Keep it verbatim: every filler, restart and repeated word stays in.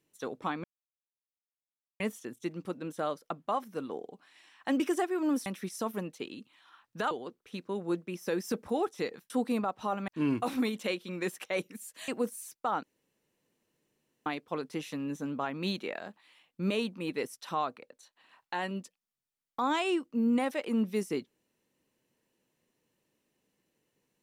still prime ministers, didn't put themselves above the law. And because everyone was parliamentary sovereignty, that thought people would be so supportive. Talking about Parliament, mm. of me taking this case, it was spun by politicians and by media, made me this target. And I never envisaged